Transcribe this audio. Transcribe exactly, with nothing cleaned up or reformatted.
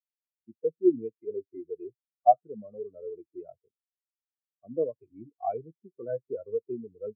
இத்தகைய முயற்சிகளை செய்வது ஆத்திரமான ஒரு நடவடிக்கையாகும். அந்த வகையில் ஆயிரத்தி தொள்ளாயிரத்தி அறுபத்தி ஐந்து முதல்